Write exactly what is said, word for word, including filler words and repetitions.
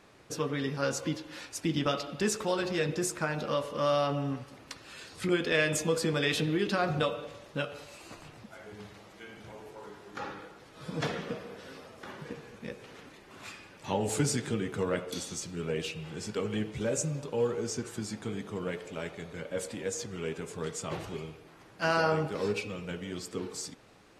It's not really uh, speed, speedy, but this quality and this kind of um, fluid and smoke simulation in real time, no, no. Yeah. How physically correct is the simulation? Is it only pleasant, or is it physically correct, like in the F D S simulator, for example, um, like the original Navier Stokes?